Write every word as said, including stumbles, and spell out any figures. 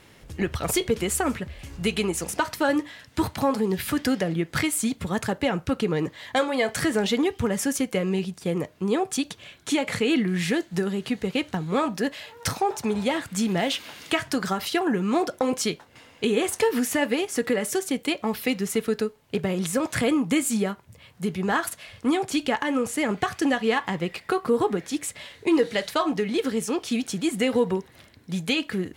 Le principe était simple, dégainer son smartphone pour prendre une photo d'un lieu précis pour attraper un Pokémon. Un moyen très ingénieux pour la société américaine Niantic qui a créé le jeu de récupérer pas moins de trente milliards d'images cartographiant le monde entier. Et est-ce que vous savez ce que la société en fait de ces photos ? Eh ben, ils entraînent des I A. Début mars, Niantic a annoncé un partenariat avec Coco Robotics, une plateforme de livraison qui utilise des robots. L'idée est que